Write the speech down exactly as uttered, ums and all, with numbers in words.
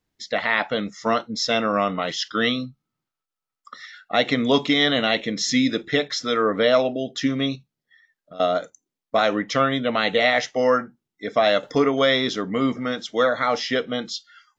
to happen front and center on my screen. I can look in and I can see the picks that are available to me uh, by returning to my dashboard. If I have putaways or movements, warehouse shipments,